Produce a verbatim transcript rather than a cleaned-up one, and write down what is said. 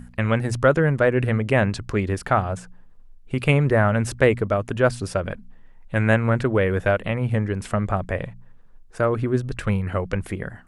And when his brother invited him again to plead his cause, he came down and spake about the justice of it, and then went away without any hindrance from Pompey. So he was between hope and fear.